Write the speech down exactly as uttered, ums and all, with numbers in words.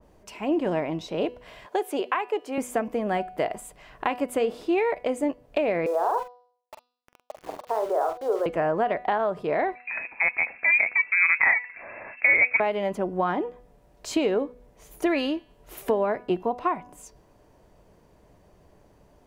Rectangular in shape. Let's see, I could do something like this. I could say here is an area. I'll do like a letter L here. Divide it into one, two, three, four equal parts.